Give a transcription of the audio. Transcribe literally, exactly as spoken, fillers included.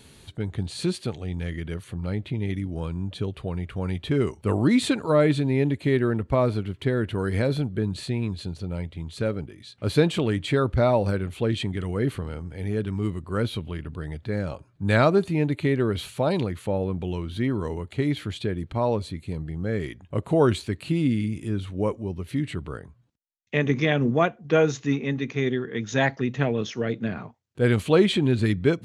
It's been consistently negative from nineteen eighty-one until twenty twenty-two. The recent rise in the indicator into positive territory hasn't been seen since the nineteen seventies. Essentially, Chair Powell had inflation get away from him, and he had to move aggressively to bring it down. Now that the indicator has finally fallen below zero, a case for steady policy can be made. Of course, the key is what will the future bring? And again, what does the indicator exactly tell us right now? That inflation is a bit